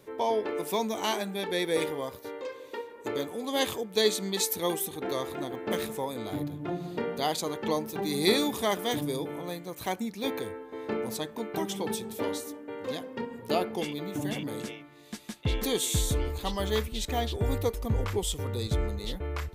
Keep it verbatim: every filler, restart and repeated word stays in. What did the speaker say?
Paul van de A N W B Wegenwacht. Ik ben onderweg op deze mistroostige dag naar een pechgeval in Leiden. Daar staat een klant die heel graag weg wil, alleen dat gaat niet lukken, want zijn contactslot zit vast. Ja, daar kom je niet ver mee. Dus, ik ga maar eens eventjes kijken of ik dat kan oplossen voor deze meneer.